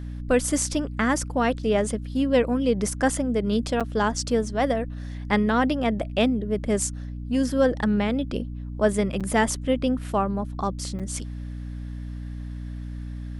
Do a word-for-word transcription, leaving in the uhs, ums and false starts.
persisting as quietly as if he were only discussing the nature of last year's weather and nodding at the end with his usual amenity, was an exasperating form of obstinacy.